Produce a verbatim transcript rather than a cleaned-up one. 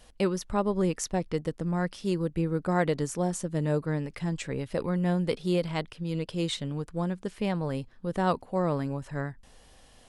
It was probably expected that the Marquis would be regarded as less of an ogre in the country if it were known that he had had communication with one of the family without quarreling with her.